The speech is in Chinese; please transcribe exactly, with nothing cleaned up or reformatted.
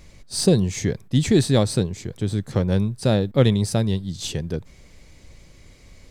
慎选，的确是要慎选，就是可能在二零零三年以前的